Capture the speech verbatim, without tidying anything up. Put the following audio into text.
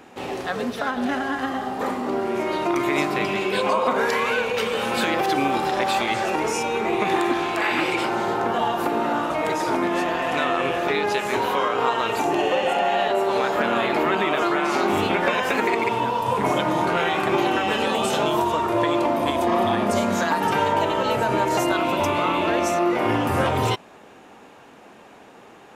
Having fun. I'm videotaping. Oh. So you have to move, actually. No, I'm videotaping for Holland. For my family in Berlin and Brown. Exactly. Can you believe I'm not just done for two hours?